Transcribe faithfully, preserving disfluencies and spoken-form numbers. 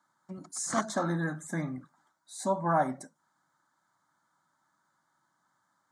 Such a little thing, so bright.